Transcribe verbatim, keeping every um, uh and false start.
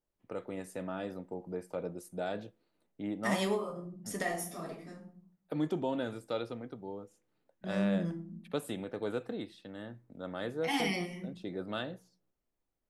para conhecer mais um pouco da história da cidade. E, Ah, nossa, eu amo cidade histórica. é muito bom, né? As histórias são muito boas. É, tipo Uhum. assim, muita coisa triste, né? Ainda mais essas É, antigas, mas.